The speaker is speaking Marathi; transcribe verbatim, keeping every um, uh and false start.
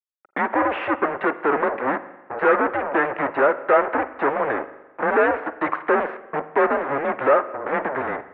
एकोणीसशे पंच्याहत्तर मध्ये जागतिक बँकेच्या तांत्रिक चमूने रिलायन्स टेक्सटाईल्स उत्पादन युनिटला भेट दिली.